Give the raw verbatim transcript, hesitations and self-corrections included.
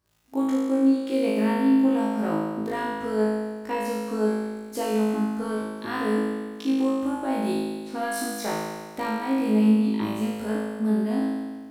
गथ'फोरनि गेलेग्रानि गलाफोराव ड्रामफोर, काजुफोर, जाइल'फनफोर आरो कीब'र्डफोर बायदि सरासनस्रा दामनाय-देनायनि आइजेंफोर मोनो।